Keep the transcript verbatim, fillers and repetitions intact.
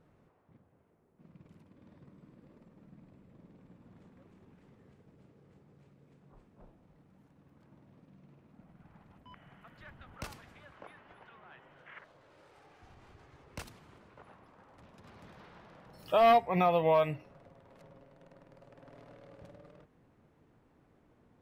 Oh, another one.